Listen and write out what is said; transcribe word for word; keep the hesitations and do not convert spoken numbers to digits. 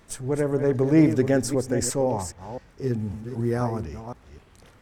whatever they believed against what they saw in reality.